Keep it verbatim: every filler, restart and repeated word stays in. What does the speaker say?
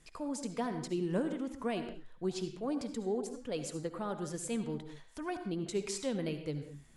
He caused a gun to be loaded with grape, which he pointed towards the place where the crowd was assembled, threatening to exterminate them.